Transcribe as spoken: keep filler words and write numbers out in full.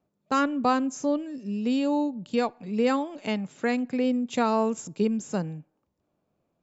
Tan Ban Soon Liew Geok Leong and Franklin Charles Gimson